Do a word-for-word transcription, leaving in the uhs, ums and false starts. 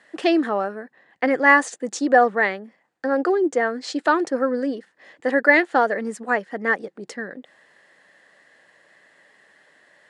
Came, however, and at last the tea bell rang, and on going down she found to her relief that her grandfather and his wife had not yet returned.